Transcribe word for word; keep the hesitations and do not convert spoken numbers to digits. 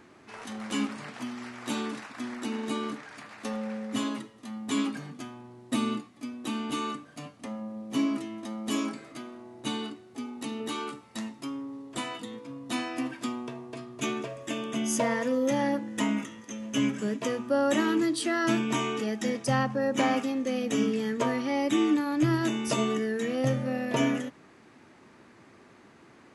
Saddle up, put the boat on the truck, get the dapper bag and baby, and we're heading on up to the river.